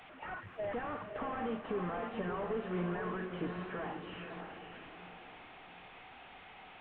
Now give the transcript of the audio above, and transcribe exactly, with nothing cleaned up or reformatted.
Don't party too much and always remember to stretch.